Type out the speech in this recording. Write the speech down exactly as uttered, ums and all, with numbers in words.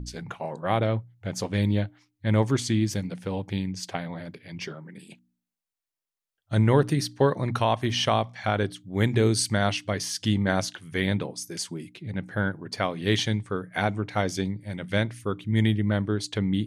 in Colorado, Pennsylvania, and overseas in the Philippines, Thailand, and Germany. A Northeast Portland coffee shop had its windows smashed by ski mask vandals this week in apparent retaliation for advertising an event for community members to meet